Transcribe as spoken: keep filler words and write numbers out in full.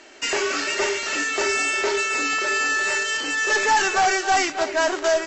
بکر بر زی بکر بر